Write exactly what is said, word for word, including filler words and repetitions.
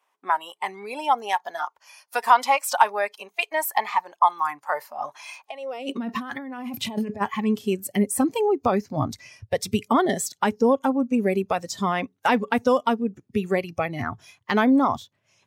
money and really on the up and up. For context, I work in fitness and have an online profile. Anyway, my partner and I have chatted about having kids and it's something we both want. But to be honest, I thought I would be ready by the time, I, I thought I would be ready by now, and I'm not.